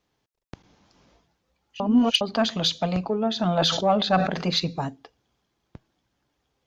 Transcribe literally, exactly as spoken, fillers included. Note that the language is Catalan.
Són moltes les pel·lícules en les quals ha participat.